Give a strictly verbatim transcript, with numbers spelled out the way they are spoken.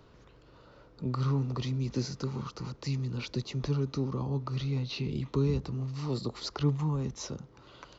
гром гремит из-за того что вот именно что температура о горячая и поэтому воздух вскрывается